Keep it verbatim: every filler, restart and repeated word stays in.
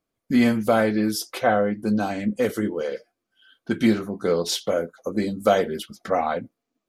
The invaders carried the name everywhere. The beautiful girl spoke of the invaders with pride.